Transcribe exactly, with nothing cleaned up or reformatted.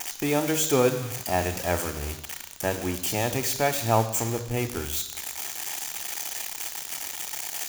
Be understood, added Everly, that we can't expect help from the papers.